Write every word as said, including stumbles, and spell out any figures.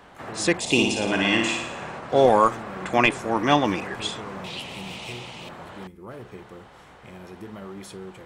sixteenths of an inch, or twenty-four millimeters. To write a paper, and as I did my research, I